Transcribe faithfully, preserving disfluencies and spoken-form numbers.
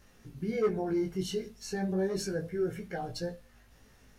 Biemolitici sembra essere più efficace